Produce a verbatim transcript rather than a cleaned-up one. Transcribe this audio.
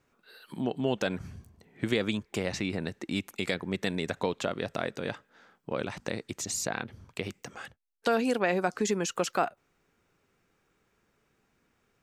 mu- muuten hyviä vinkkejä siihen, että it, ikään kuin miten niitä coachaavia taitoja voi lähteä itsessään kehittämään? Toi on hirveän hyvä kysymys, koska